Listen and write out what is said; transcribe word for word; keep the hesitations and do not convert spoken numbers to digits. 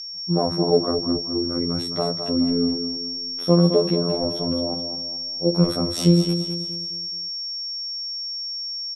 まあ、不合格になりましたという、その時の、その、奥野さんの心